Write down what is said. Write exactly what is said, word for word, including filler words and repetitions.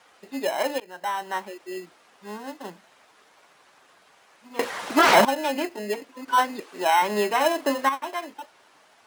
Chứ dễ gì mà ba mà thì gì. Ừ. Với lại thấy ngay ghép cùng vậy, coi dạ nhiều cái tương tác đó.